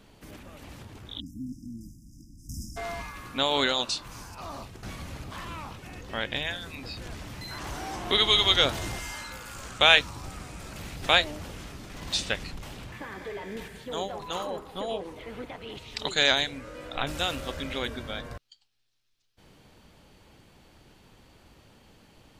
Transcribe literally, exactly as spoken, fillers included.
No, we don't. Alright, and... Booga booga booga! Bye! Bye! Stick. No, no, no! Okay, I'm... I'm done. Hope you enjoyed. Goodbye.